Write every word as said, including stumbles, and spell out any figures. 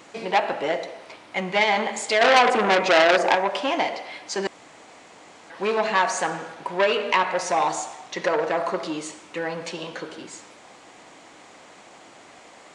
it up a bit, and then sterilizing my jars, I will can it. So that we will have some great applesauce to go with our cookies during tea and cookies.